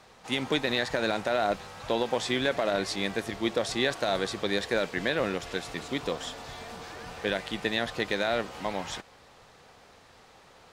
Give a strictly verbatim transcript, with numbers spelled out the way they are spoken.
tiempo y tenías que adelantar a todo posible para el siguiente circuito así hasta ver si podías quedar primero en los tres circuitos. Pero aquí teníamos que quedar, vamos,